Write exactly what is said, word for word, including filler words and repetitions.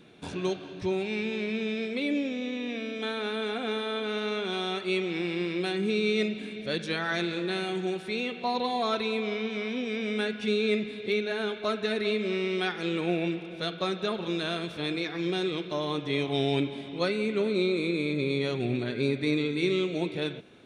يخلقكم من ماء مهين فجعلناه في قرار مكين إلى قدر معلوم فقدرنا فنعم القادرون ويل يومئذ للمكذبين.